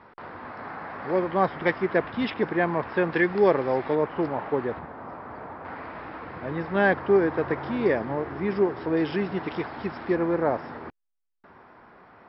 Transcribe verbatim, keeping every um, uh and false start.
Вот у нас тут какие-то птички прямо в центре города, около ЦУМа ходят. Я не знаю, кто это такие, но вижу в своей жизни таких птиц первый раз.